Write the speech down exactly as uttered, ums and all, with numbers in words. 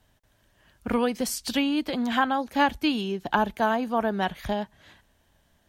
Roedd y stryd yng nghanol Caerdydd ar gau fore Mercher